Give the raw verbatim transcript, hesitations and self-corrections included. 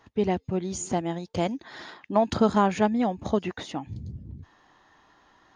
Mais la police américaine n'entrera jamais en production.